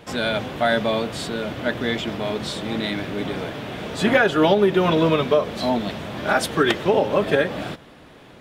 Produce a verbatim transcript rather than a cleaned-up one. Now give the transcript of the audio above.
Uh, fireboats, uh, recreational boats, you name it, we do it. So you guys are only doing aluminum boats? Only. That's pretty cool, okay.